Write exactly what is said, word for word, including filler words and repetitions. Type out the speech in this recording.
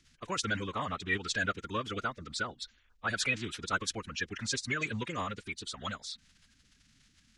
Of course, the men who look on ought to be able to stand up with the gloves or without them themselves. I have scant use for the type of sportsmanship which consists merely in looking on at the feats of someone else.